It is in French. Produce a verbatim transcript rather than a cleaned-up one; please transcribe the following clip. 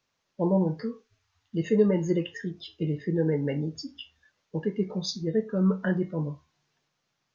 Pendant longtemps, les phénomènes électriques et les phénomènes magnétiques ont été considérés comme indépendants.